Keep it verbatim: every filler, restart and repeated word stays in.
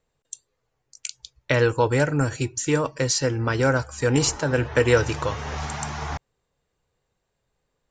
El gobierno egipcio es el mayor accionista del periódico.